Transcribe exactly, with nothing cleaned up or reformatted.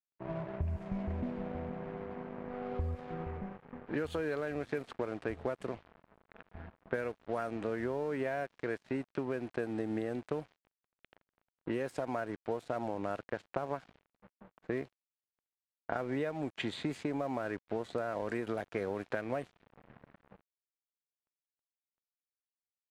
Yo soy del año mil novecientos cuarenta y cuatro, pero cuando yo ya crecí tuve entendimiento y esa mariposa monarca estaba, ¿sí? Había muchísima mariposa, ahorita la que ahorita no hay.